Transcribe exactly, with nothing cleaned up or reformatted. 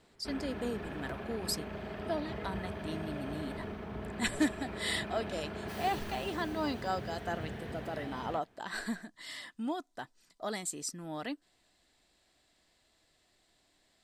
Syntyi baby numero kuusi, jolle annettiin nimi Niina. Okei, okay. Ehkä ihan noin kaukaa tarvittu tätä tarinaa aloittaa. Mutta olen siis nuori.